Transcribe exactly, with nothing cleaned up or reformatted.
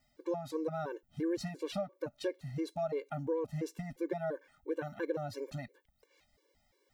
glance on the man, he received a shock that checked his body and brought his teeth together with an agonizing clip.